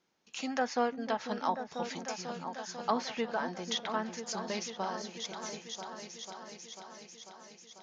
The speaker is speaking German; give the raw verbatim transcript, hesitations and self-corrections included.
Kinder sollten davon auch profitieren. Ausflüge an den Strand, zum Baseball, et cetera